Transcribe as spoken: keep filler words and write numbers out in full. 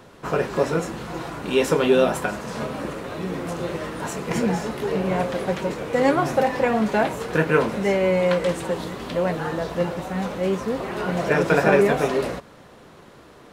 Mejores cosas y eso me ayuda bastante. Así que eso es. Ya, perfecto. Tenemos tres preguntas. Tres preguntas. De, este, de bueno, de los que están en Facebook. Gracias por la